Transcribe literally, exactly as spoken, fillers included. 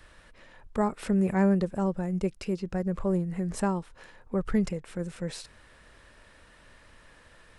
brought from the island of Elba and dictated by Napoleon himself, were printed for the first